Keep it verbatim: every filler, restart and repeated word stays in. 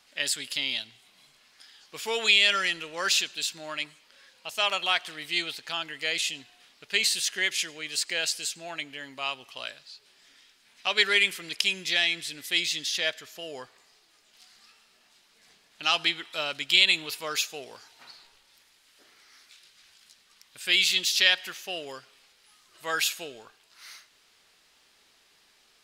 as we can. Before we enter into worship this morning, I thought I'd like to review with the congregation the piece of scripture we discussed this morning during Bible class. I'll be reading from the King James in Ephesians chapter four, and I'll be uh, beginning with verse four. Ephesians chapter four, verse four.